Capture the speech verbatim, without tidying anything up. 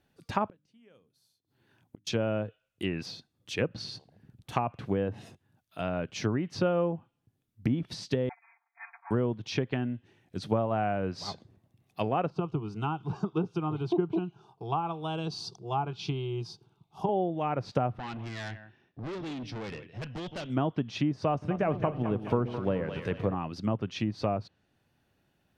Tapatios, which uh, is chips topped with uh, chorizo, beef steak, grilled chicken, as well as wow. a lot of stuff that was not listed on the description. A lot of lettuce, a lot of cheese, whole lot of stuff on here. Really enjoyed it. Had both that melted cheese sauce. I think that was probably the first layer that they put on. It was melted cheese sauce.